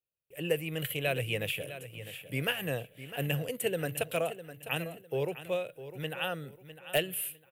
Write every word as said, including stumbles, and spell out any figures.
الذي من خلاله هي نشأت. بمعنى أنه أنت لما تقرأ عن أوروبا من عام ألف